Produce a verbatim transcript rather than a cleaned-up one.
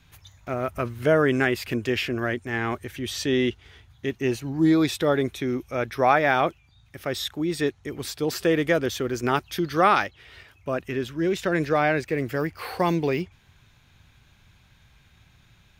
uh, a very nice condition right now. If you see, it is really starting to uh, dry out. If I squeeze it, it will still stay together, so it is not too dry. But it is really starting to dry out. It's getting very crumbly.